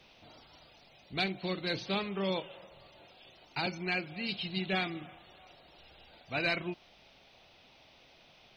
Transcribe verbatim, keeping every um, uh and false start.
من کردستان رو از نزدیک دیدم و در رو